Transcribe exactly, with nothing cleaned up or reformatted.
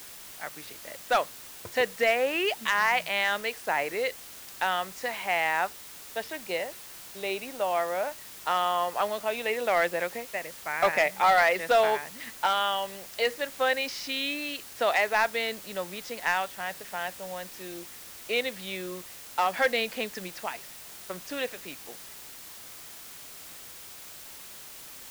I appreciate that. So today I am excited um, to have special guest, Lady Laura. Um, I'm going to call you Lady Laura. Is that okay? That is fine. Okay. All right. That's so um, it's been funny. She, so as I've been, you know, reaching out, trying to find someone to interview, um, her name came to me twice from two different people.